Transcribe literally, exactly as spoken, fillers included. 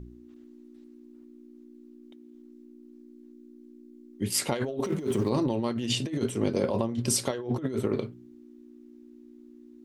Skywalker götürdü lan. Normal bir işi de götürmedi. Adam gitti Skywalker götürdü.